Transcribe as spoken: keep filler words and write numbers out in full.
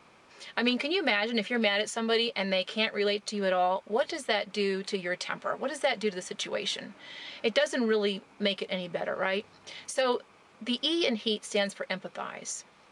I mean, can you imagine if you're mad at somebody and they can't relate to you at all? What does that do to your temper? What does that do to the situation? It doesn't really make it any better, right? So the E in heat stands for empathize.